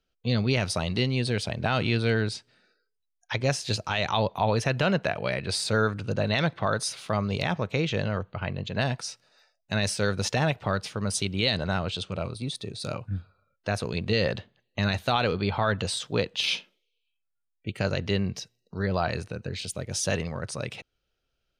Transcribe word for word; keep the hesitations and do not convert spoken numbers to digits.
you know, we have signed in users, signed out users. I guess just I always had done it that way. I just served the dynamic parts from the application or behind Nginx, and I served the static parts from a C D N, and that was just what I was used to. So mm. that's what we did. And I thought it would be hard to switch because I didn't realize that there's just like a setting where it's like,